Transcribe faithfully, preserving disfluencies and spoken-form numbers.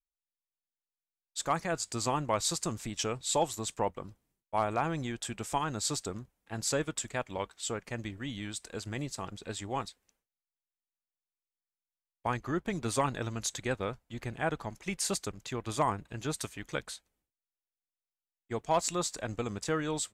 SkyCAD's Design by System feature solves this problem by allowing you to define a system and save it to Catalog so it can be reused as many times as you want. By grouping design elements together, you can add a complete system to your design in just a few clicks. Your parts list and bill of materials